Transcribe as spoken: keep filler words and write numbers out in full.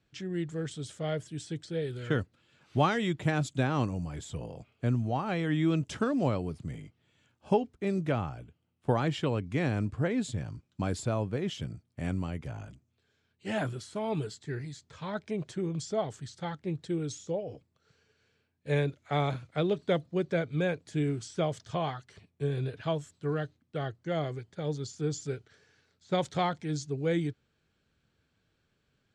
Would you read verses five through six a there? Sure. Why are you cast down, O my soul? And why are you in turmoil with me? Hope in God, for I shall again praise him, my salvation and my God. Yeah, the psalmist here, he's talking to himself. He's talking to his soul. And uh, I looked up what that meant to self-talk, and at health direct dot gov it tells us this, that self-talk is the way you